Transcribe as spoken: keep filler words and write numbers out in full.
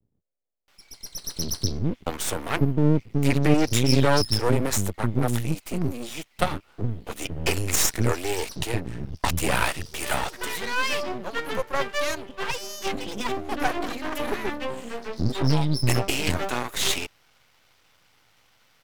Om sommeren tilbringer Tyra og Troy mesteparten av fritiden i hytta, og de elsker å leke at de er pirater. På planken! Nei, jeg vil gjerne være min tur! Men en dag skjer